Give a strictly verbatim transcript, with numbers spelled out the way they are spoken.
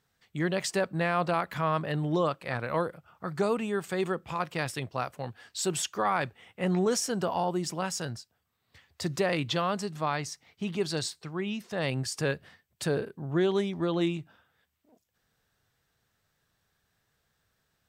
your next step now dot com and look at it, or, or go to your favorite podcasting platform, subscribe, and listen to all these lessons. Today, John's advice, he gives us three things to, to really, really